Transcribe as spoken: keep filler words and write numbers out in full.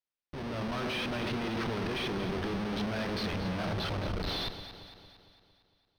In the March nineteen eighty-four edition of the Good News magazine, that was when it was